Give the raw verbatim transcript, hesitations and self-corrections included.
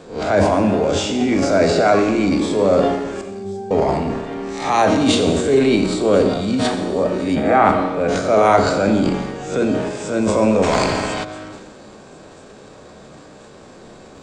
太房伯西律在夏利利做王，他弟兄腓力做以土、里亚和特拉可尼分分封的王。